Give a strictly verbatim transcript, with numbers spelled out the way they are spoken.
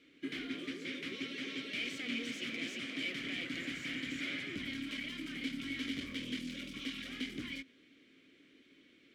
Esa música es para danzar.